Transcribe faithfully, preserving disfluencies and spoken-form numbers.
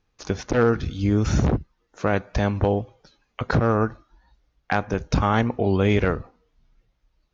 The third youth, Fred Temple, occurred at that time or later.